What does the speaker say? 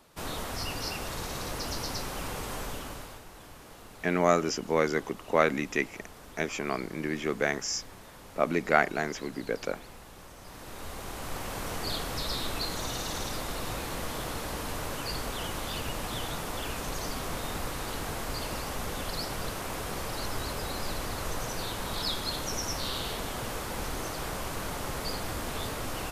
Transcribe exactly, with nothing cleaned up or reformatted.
And while the supervisor could quietly take action on individual banks, public guidelines would be better.